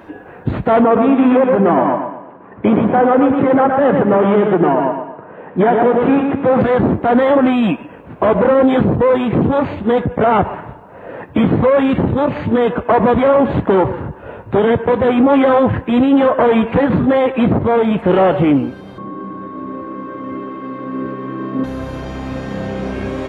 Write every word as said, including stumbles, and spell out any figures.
stanowili jedno i stanowicie na pewno jedno, jako ci, którzy stanęli w obronie swoich słusznych praw i swoich słusznych obowiązków, które podejmują w imieniu ojczyzny i swoich rodzin.